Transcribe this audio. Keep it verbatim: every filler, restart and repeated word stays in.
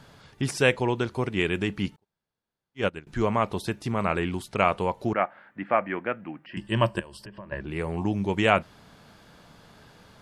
Il secolo del Corriere dei Piccoli, del più amato settimanale illustrato a cura di Fabio Gadducci e Matteo Stefanelli. È un lungo viaggio